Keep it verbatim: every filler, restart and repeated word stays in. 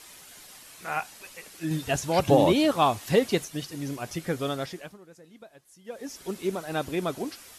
Das Wort Sport. Lehrer fällt jetzt nicht in diesem Artikel, sondern da steht einfach nur, dass er lieber Erzieher ist und eben an einer Bremer Grundschule